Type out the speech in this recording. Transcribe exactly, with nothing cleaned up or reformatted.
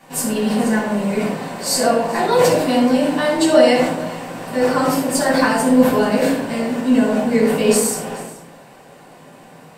It's me because I'm weird. So I like your family. I enjoy it. The constant sarcasm of life and, you know, weird faces.